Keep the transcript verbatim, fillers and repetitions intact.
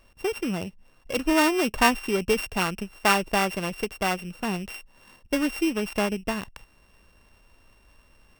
Certainly. It will only cost you a discount of five thousand or six thousand francs. The receiver started back.